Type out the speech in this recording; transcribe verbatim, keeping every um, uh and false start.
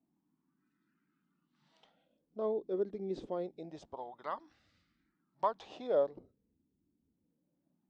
Now everything is fine in this program, but here